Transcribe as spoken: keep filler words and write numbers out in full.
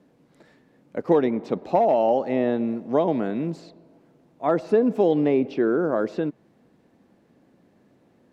According to Paul in Romans, our sinful nature, our sin